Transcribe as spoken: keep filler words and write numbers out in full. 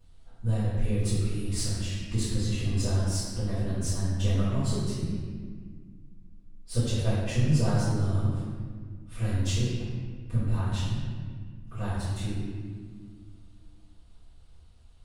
that appear to be such dispositions as benevolence and generosity, such affections as love, friendship, compassion, gratitude.